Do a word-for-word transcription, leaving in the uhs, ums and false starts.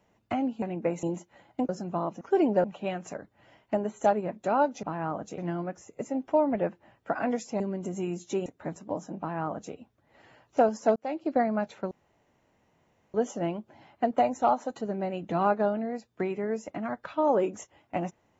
and human-based genes, and those involved, including those in cancer. And the study of dog biology genomics is informative for understanding human disease gene principles in biology. So, so thank you very much for listening, and thanks also to the many dog owners, breeders, and our colleagues and